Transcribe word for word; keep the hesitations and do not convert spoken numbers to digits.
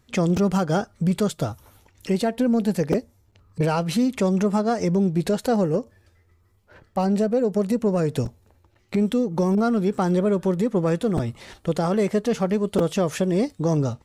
চন্দ্রভাগা, বিতস্তা। এই চারটির মধ্যে থেকে রাভি, চন্দ্রভাগা এবং বিতস্তা হলো পাঞ্জাবের ওপর দিয়ে প্রবাহিত, কিন্তু গঙ্গা নদী পাঞ্জাবের ওপর দিয়ে প্রবাহিত নয়। তো তাহলে এক্ষেত্রে সঠিক উত্তর হচ্ছে অপশান এ, গঙ্গা।